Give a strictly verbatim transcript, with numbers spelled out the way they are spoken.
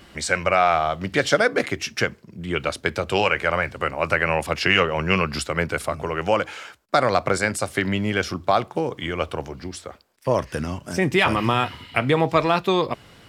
Mi sembra, mi piacerebbe che, cioè, io da spettatore chiaramente, poi una volta che non lo faccio io, ognuno giustamente fa quello che vuole, però la presenza femminile sul palco io la trovo giusta. Forte, no? Eh, Sentiamo, ma abbiamo parlato